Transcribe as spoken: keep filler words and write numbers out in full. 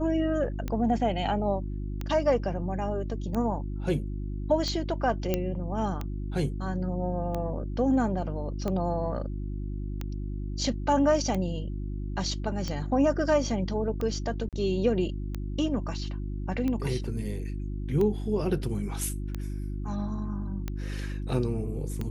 そういう、ごめんなさいね、あの、海外からもらう時のはい。報酬とかっていうのは、はい。あの、どうなんだろう、その出版会社にあ、出版会社じゃない、翻訳会社に登録した時よりいいのかしら？悪いのかえっしら？とね、両方あると思います。ああ。あの、その